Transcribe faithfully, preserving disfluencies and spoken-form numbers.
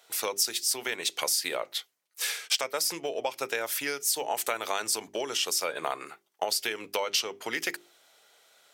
vierzig zu wenig passiert. Stattdessen beobachtet er viel zu oft ein rein symbolisches Erinnern, aus dem deutsche Politik